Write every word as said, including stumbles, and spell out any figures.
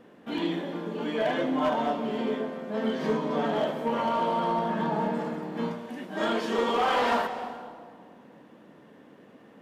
Un jour à la